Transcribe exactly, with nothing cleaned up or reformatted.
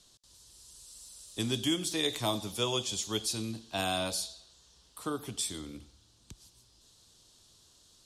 In the Domesday account, the village is written as Kirkatune.